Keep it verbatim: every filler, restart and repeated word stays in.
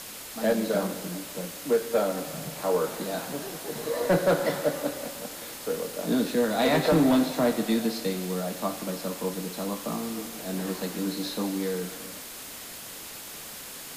And uh, with uh, Howard. Yeah. Sorry about that. No, sure. I actually once tried to do this thing where I talked to myself over the telephone, and it was like, it was just so weird.